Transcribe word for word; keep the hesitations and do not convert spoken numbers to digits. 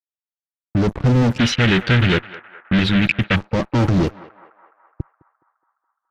Le prénom officiel est Henriette, mais on l'écrit parfois Henriette.